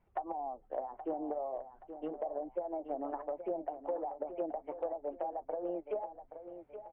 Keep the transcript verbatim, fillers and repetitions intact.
Estamos eh, haciendo intervenciones en unas doscientas escuelas, doscientas escuelas en toda la provincia,